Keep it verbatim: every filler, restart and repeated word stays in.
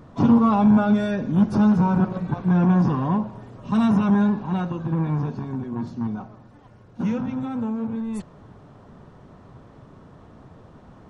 킬로가 안망에 이천사백 원 판매하면서 하나 사면 하나 더 드리는 행사 진행되고 있습니다. 기업인과 농업인이